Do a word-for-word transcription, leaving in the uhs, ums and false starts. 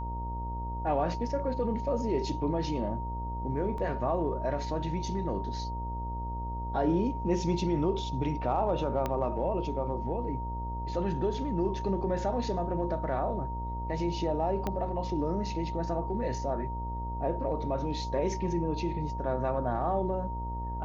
Ah, eu acho que isso é a coisa que todo mundo fazia. Tipo, imagina, o meu intervalo era só de vinte minutos. Aí, nesses vinte minutos, brincava, jogava lá bola, jogava vôlei. E só nos dois minutos, quando começavam a chamar pra voltar pra aula, que a gente ia lá e comprava o nosso lanche, que a gente começava a comer, sabe? Aí pronto, mais uns dez, quinze minutinhos que a gente atrasava na aula.